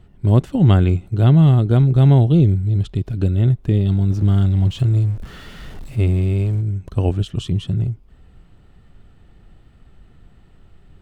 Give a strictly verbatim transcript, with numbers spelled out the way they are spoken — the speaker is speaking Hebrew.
מאוד פורמלי, גם, ה, גם, גם ההורים, אמא שלי הייתה גננת המון זמן, המון שנים, קרוב ל-שלושים שנים.